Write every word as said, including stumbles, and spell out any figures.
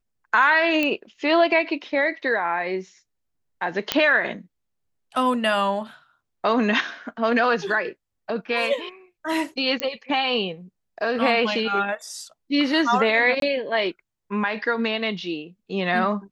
I feel like I could characterize as a Karen. Oh no. Oh no. Oh no is right. Okay. She is a pain. Oh Okay. my She gosh. she's just How did very like micromanagey, you know?